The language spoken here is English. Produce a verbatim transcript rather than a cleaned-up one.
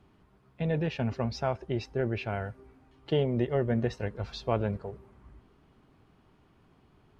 In addition from South East Derbyshire came the urban district of Swadlincote.